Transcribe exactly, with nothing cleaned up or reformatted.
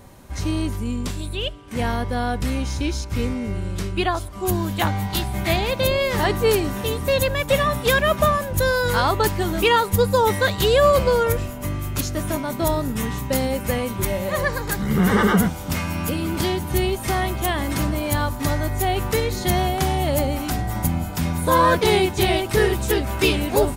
Çizi, Çizi ya da bir şişkinlik. Biraz kucak isterim. Hadi. Dizlerime biraz yara bandı. Al bakalım. Biraz buz olsa iyi olur. İşte sana donmuş bezelye. İncitirsen kendini yapmalı tek bir şey. Sadece küçük bir ufak